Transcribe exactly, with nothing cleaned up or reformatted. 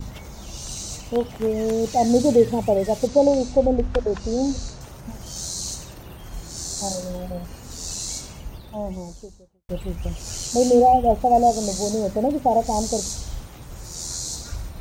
Okay, तो अम्मी को देखना पड़ेगा, तो चलो इसको मैं लिख के देती हूँ। हाँ हाँ हाँ ठीक है ठीक है ठीक है। भाई मेरा वैसा वाला वो नहीं होता ना कि सारा काम कर